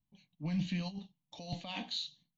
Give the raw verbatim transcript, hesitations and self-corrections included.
Winfield, Colfax,